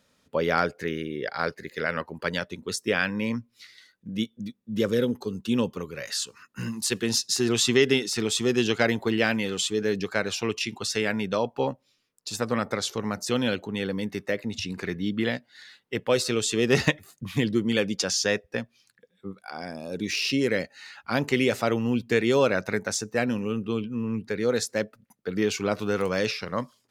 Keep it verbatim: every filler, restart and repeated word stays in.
poi altri, altri che l'hanno accompagnato in questi anni, di, di, di avere un continuo progresso. Se, pens- se, lo si vede, se lo si vede giocare in quegli anni e lo si vede giocare solo cinque sei anni dopo, c'è stata una trasformazione in alcuni elementi tecnici incredibile, e poi se lo si vede nel duemiladiciassette, eh, riuscire anche lì a fare un ulteriore, a trentasette anni, un, un ulteriore step, per dire, sul lato del rovescio, no?